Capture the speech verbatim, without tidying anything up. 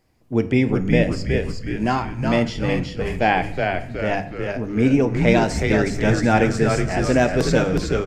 would be remiss not mentioning the fact that remedial chaos theory does not exist as an episode